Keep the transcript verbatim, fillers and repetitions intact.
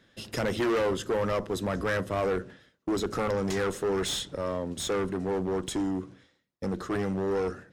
kind of heroes growing up was my grandfather, who was a colonel in the Air Force, um, served in World War Two, in the Korean War,